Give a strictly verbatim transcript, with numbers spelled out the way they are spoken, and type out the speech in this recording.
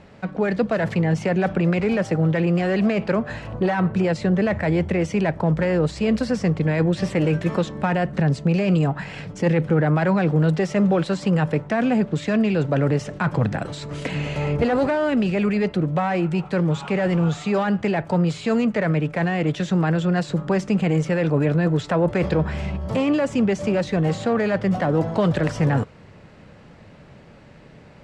Acuerdo para financiar la primera y la segunda línea del metro, la ampliación de la calle trece y la compra de doscientos sesenta y nueve buses eléctricos para Transmilenio. Se reprogramaron algunos desembolsos sin afectar la ejecución ni los valores acordados. El abogado de Miguel Uribe Turbay, Víctor Mosquera, denunció ante la Comisión Interamericana de Derechos Humanos una supuesta injerencia del gobierno de Gustavo Petro en las investigaciones sobre el atentado contra el senador.